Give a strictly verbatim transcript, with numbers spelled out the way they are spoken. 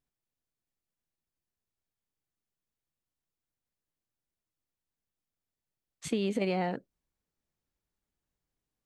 Sí, sería,